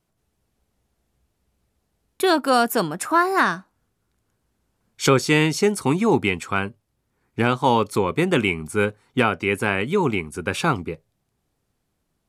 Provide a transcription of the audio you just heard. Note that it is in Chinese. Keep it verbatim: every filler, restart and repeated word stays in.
这个怎么穿啊？首先，先从右边穿，然后左边的领子要叠在右领子的上边。